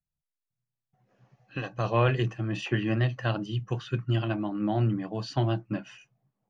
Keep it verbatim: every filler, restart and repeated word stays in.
La parole est à Monsieur Lionel Tardy, pour soutenir l'amendement numéro cent vingt-neuf.